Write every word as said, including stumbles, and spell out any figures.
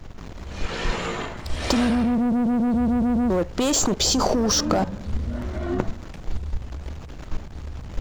Песня «Психушка».